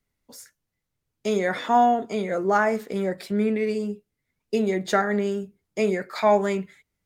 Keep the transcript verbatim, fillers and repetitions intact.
in your home, in your life, in your community, in your journey, in your calling.